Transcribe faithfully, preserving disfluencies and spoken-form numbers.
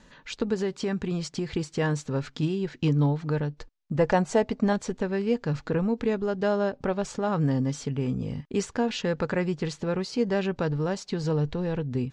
чтобы затем принести христианство в Киев и Новгород. До конца пятнадцатого века в Крыму преобладало православное население, искавшее покровительство Руси даже под властью Золотой Орды.